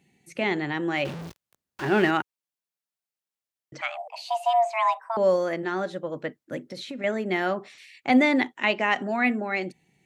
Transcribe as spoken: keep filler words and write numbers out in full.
skin, and I'm like, I don't know. She seems really cool and knowledgeable, but like, does she really know? And then I got more and more into